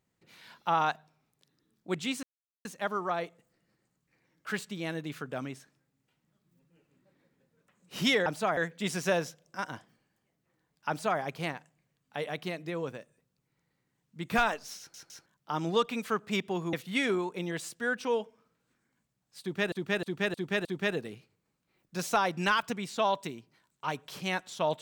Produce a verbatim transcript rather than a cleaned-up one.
Uh, would Jesus ever write Christianity for Dummies? Here, I'm sorry, Jesus says, uh-uh. I'm sorry, I can't. I, I can't deal with it. Because I'm looking for people who, if you, in your spiritual stupidity, stupidity, stupidity, stupidity, stupidity, decide not to be salty, I can't salt